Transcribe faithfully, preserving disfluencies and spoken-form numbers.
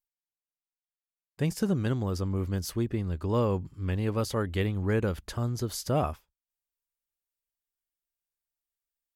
Thanks to the minimalism movement sweeping the globe, many of us are getting rid of tons of stuff.